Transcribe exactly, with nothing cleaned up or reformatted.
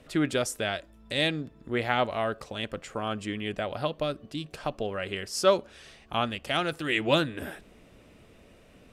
to adjust that. And we have our Clampatron Junior that will help us decouple right here. So on the count of three, one,